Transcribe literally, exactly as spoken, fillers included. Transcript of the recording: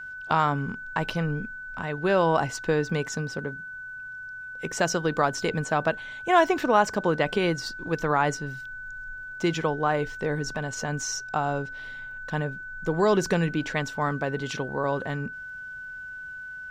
um, I can, I will, I suppose, make some sort of excessively broad statements out. But, you know, I think for the last couple of decades, with the rise of digital life, there has been a sense of kind of the world is going to be transformed by the digital world, and